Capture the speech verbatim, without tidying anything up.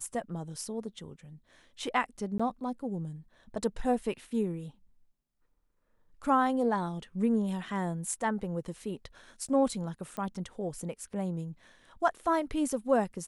stepmother saw the children, she acted not like a woman, but a perfect fury. Crying aloud, wringing her hands, stamping with her feet, snorting like a frightened horse, and exclaiming, "What fine piece of work is